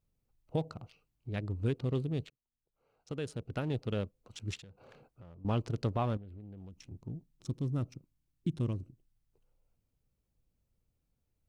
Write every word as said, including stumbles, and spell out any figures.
Pokaż, jak wy to rozumiecie. Zadaj sobie pytanie, które oczywiście maltretowałem już w innym odcinku. Co to znaczy? I to rozwij.